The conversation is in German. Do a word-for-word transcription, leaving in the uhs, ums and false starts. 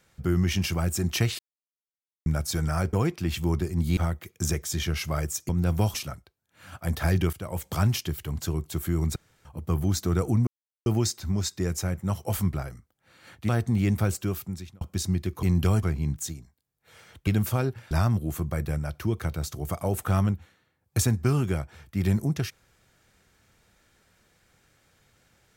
Böhmischen Schweiz in Tschechien. National deutlich wurde in Jepak Sächsischer Schweiz um der Wochschland. Ein Teil dürfte auf Brandstiftung zurückzuführen sein. Ob bewusst oder unbewusst, muss derzeit noch offen bleiben. Die beiden jedenfalls dürften sich noch bis Mitte in Deutschland hinziehen. In jedem Fall Alarmrufe bei der Naturkatastrophe aufkamen. Es sind Bürger, die den Unterschied